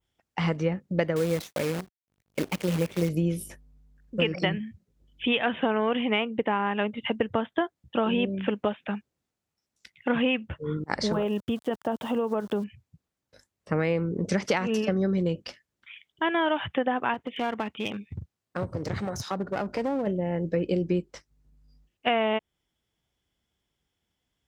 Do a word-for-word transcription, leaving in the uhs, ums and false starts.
هادية بدوية شوية، الأكل هناك لذيذ ولا إيه؟ جدا. في أسانور هناك بتاع لو انت بتحب الباستا، رهيب مم. في الباستا، رهيب. لا شو والبيتزا بتاعته حلوة برضو. تمام. انت رحتي قعدتي ال- كام يوم هناك؟ أنا رحت دهب قعدت فيها أربع أيام. أو كنت رايحة مع أصحابك بقى وكده ولا البي... البيت؟ آه